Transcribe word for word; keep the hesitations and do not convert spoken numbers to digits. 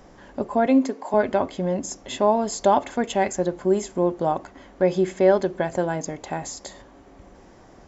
According to court documents, Shaw was stopped for checks at a police roadblock where he failed a breathalyzer test.